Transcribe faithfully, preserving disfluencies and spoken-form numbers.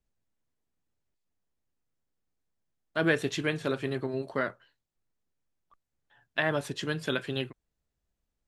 Vabbè, se ci pensi alla fine comunque... Eh, ma se ci pensi alla fine...